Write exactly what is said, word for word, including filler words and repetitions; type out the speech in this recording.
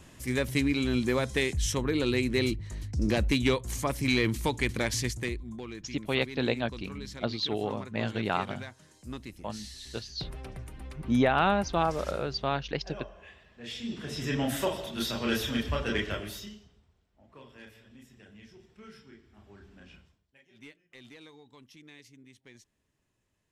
Sociedad civil en el debate sobre la ley del gatillo fácil enfoque tras este boletín. Die Projekte länger gingen, also so mehrere Jahre. Und das, ja, es war, es war schlechte Be La Chine, précisément forte de sa relation étroite avec la Russie, encore réaffirmée ces derniers jours, peut jouer un rôle majeur. El diálogo con China es indispensable.